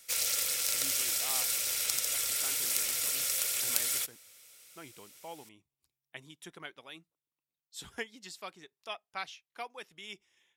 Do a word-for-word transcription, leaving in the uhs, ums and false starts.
he's like, ah, I can't get in trouble. And I just went, no you don't, follow me. And he took him out the line. So he just fucking said, Pash, come with me.